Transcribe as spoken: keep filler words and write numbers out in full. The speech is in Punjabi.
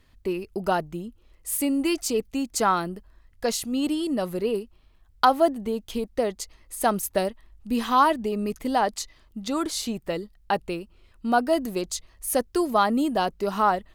ਤੇ ਉਗਾਦੀ, ਸਿੰਧੀ ਚੇਤੀ ਚਾਂਦ, ਕਸ਼ਮੀਰੀ ਨਵਰੇਹ, ਅਵਧ ਦੇ ਖੇਤਰ ਚ ਸਮਤਰ, ਬਿਹਾਰ ਦੇ ਮਿਥਿਲਾ ਚ ਜੁੜ ਸ਼ੀਤਲ ਅਤੇ ਮਗਧ ਵਿੱਚ ਸਤੂਵਾਨੀ ਦਾ ਤਿਉਹਾਰ